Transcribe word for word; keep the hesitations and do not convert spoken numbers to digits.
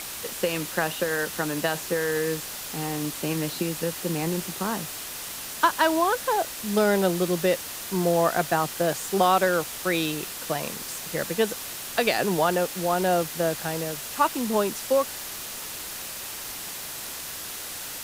Same pressure from investors and same issues with demand and supply. I, I want to learn a little bit more about the slaughter-free claims here, because, again, one of, one of the kind of talking points for